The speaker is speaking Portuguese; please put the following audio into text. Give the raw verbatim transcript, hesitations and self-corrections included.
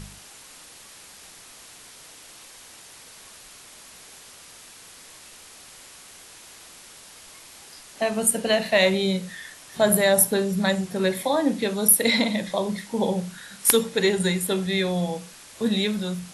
É, você prefere fazer as coisas mais no telefone? Porque você falou que ficou surpresa aí sobre o, o livro.